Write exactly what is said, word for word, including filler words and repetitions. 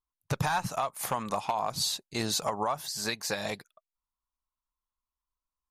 The path up from the Hausse is a rough zigzag